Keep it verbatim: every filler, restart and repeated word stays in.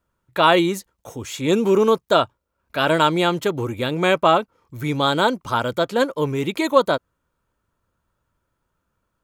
काळीज खोशयेन भरून ओत्ता, कारण आमी आमच्या भुरग्यांक मेळपाक विमानान भारतांतल्यान अमेरिकेक वतात.